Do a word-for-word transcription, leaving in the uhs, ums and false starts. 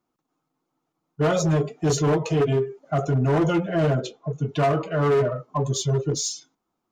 Resnik is located at the northern edge of the dark area of the surface.